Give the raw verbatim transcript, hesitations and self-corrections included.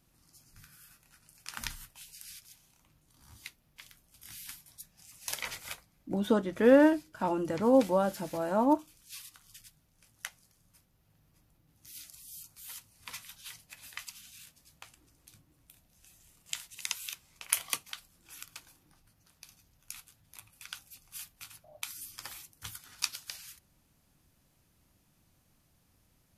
모서리를 가운데로 모아 접어요.